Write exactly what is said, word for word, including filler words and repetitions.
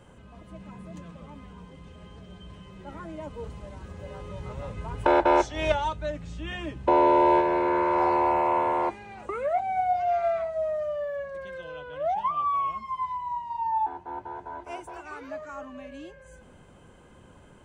קשי, אפל, קשי! Այս տղան նկարում էր ինձ